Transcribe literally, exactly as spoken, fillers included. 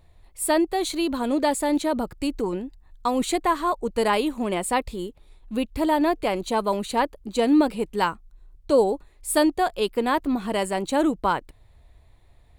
संत श्री भानुदासांच्या भक्तीतून अंशतः उतराई होण्यासाठी विठ्ठलानं त्यांच्या वंशात जन्म घेतला, तो संत एकनाथ महाराजांच्या रूपात.